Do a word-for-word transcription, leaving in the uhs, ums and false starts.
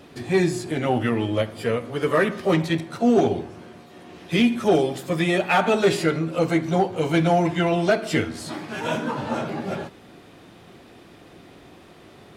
his inaugural lecture with a very pointed call. He called for the abolition of, of inaugural lectures.